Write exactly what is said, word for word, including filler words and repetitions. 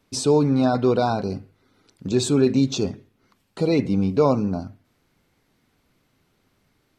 sogna adorare. Gesù le dice: credimi, donna.